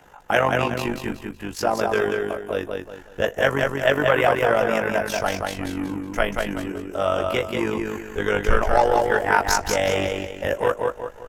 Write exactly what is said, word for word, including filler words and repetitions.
I don't, I don't mean to, to, to sound like they're like, like that. Every, every everybody out there on the internet is trying to trying to uh, get you. They're going to turn all of your apps gay, and, or, or, or